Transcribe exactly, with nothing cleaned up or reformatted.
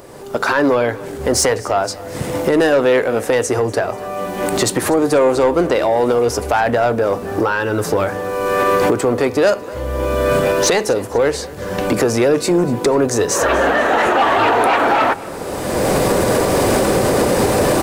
a kind lawyer, and Santa Claus in an elevator of a fancy hotel. Just before the door was opened, they all noticed a five dollar bill lying on the floor. Which one picked it up? Santa, of course, because the other two don't exist.